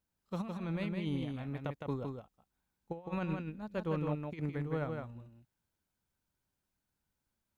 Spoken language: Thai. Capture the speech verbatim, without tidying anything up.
คือข้างในมันไม่มีมันมีแต่เปลือกกูว่ามันน่าจะโดนนกกินไปด้วยอ่ะมึง